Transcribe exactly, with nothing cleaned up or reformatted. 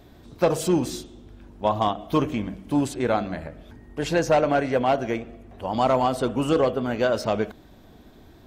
तरसूस वहां तुर्की में, तूस ईरान में है। पिछले साल हमारी जमात गई तो हमारा वहां से गुजर होता, मैंने कहा साबिक